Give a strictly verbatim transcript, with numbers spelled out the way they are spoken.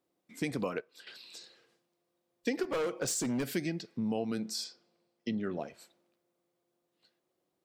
Think about it. Think about a significant moment in your life.